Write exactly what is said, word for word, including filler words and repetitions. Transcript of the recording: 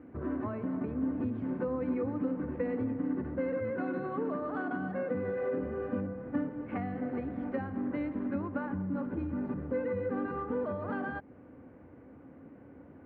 Heute bin ich so jodelverliebt. Herrlich, dass es sowas noch gibt.